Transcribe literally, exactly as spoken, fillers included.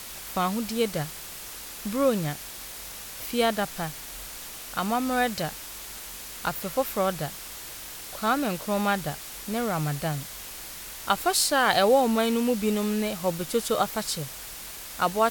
fahodie da, bronya, fiadapa, amammerɛ da, afe foforɔ da, Kwame Nkrumah da, ne Ramadan. Afahyɛ a ɛwɔ ɔman no mu binom ne Hobototo Afahyɛ, Aboa